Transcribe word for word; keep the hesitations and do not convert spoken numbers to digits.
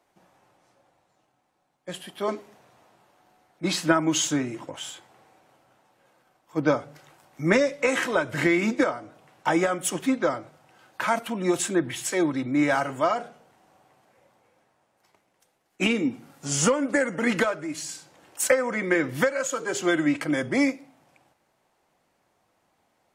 ეს თვითონ ის ნამუსი იყოს. ხოდა მე ეხლა დღეიდან აი ამ წუთიდან ქართული ოცნების წევრი მე არ ვარ იმ ზონდერბრიგადის წევრი მე ვერასოდეს ვერ ვიქნები